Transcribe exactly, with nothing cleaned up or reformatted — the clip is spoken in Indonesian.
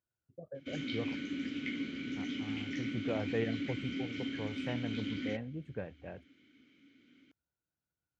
Itu ada P S dua kok. Heeh, dan juga ada yang khusus untuk dosen dan kebudayaan itu juga ada.